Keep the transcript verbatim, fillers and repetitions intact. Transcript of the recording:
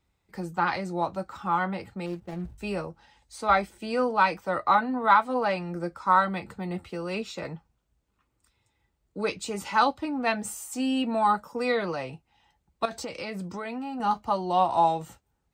because that is what the karmic made them feel. So I feel like they're unraveling the karmic manipulation, which is helping them see more clearly, but it is bringing up a lot of